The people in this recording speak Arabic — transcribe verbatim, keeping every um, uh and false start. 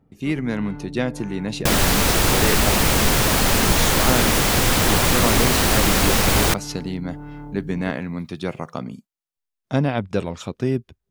كثير من المنتجات اللي نشأت السؤال ترى ليش هذه هي الطريقة السليمة لبناء المنتج الرقمي؟ أنا عبد الله الخطيب،